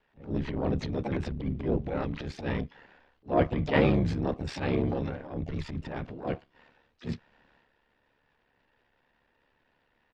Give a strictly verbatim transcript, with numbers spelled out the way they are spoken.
If you wanted to, not that it's a big deal, but I'm just saying, like, the games are not the same on a, on P C Tab. Like, just